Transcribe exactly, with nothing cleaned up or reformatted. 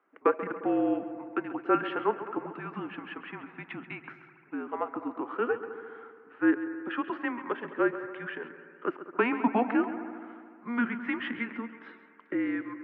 באתי לפה, אני רוצה לשנות את כמות היוזרים שמשמשים בפיצ'ר X ברמה כזאת או אחרת, ופשוט עושים מה שנקרא execution. אז באים בבוקר, מריצים שאילתות,